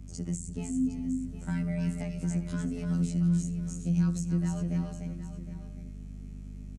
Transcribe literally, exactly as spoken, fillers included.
to the skin. Primary effect is upon the emotions. It helps develop it.